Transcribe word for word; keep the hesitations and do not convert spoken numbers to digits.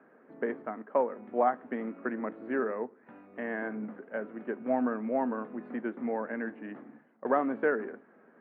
It's based on color, black being pretty much zero, and as we get warmer and warmer, we see there's more energy around this area.